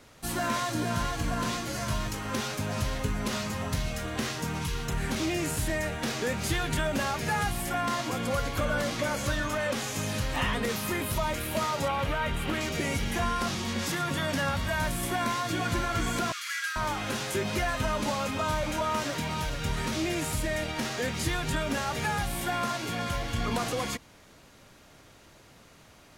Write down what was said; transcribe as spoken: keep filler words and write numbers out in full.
The children of the sun, what was the color and class of your race? And if we fight for our rights, we become children of the sun. Children of the sun. Together one by one. Me say, the children of the sun. No matter what you